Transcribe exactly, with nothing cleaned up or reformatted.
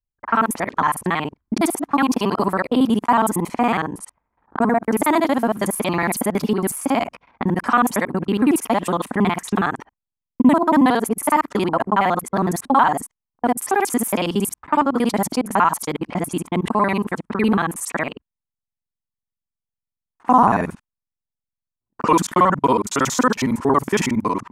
concert last night, disappointing over eighty thousand fans. A representative of the singer said that he was sick and the concert would be rescheduled for next month. No one knows exactly what Wild's illness was, but sources say he's probably just exhausted because he's been touring for three months straight. five. Coast Guard boats are searching for a fishing boat